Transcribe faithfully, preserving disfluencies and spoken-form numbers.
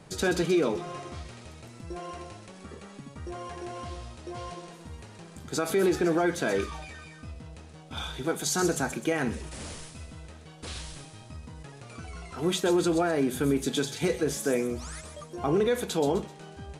Turn to heel. Because I feel he's going to rotate. Oh, he went for sand attack again. I wish there was a way for me to just hit this thing. I'm going to go for taunt.